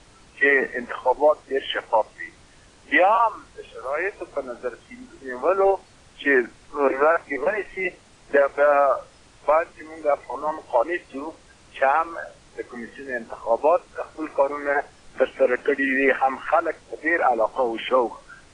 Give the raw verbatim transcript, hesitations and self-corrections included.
که انتخابات ډیر شفاف وي. بیا هم د شرایطو په نظر کې نیولو چې ضرورت کې ونیسي د باید چې موږ افغانان قانع شو چې هم د کمیسیون انتخابات خپل کارونه ترسره کړي دي، هم خلک په ډېر علاقه او شوق